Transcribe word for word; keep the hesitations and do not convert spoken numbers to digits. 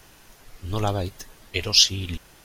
Nolabait, erosi hil